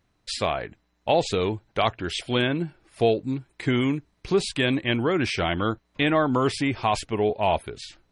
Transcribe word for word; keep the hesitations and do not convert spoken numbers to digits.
side. Also, Doctors Flynn, Fulton, Kuhn, Pliskin, and Rodesheimer in our Mercy Hospital office.